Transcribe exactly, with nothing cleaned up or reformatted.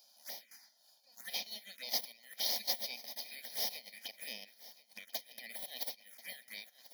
Rest on March sixteenth, two thousand seven at Japan. Doctor Anton Haas and your very great